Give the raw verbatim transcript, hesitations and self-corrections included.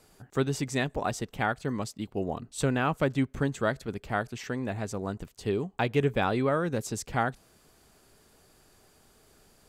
For this example, I said character must equal one. So now if I do print rect with a character string that has a length of two, I get a value error that says character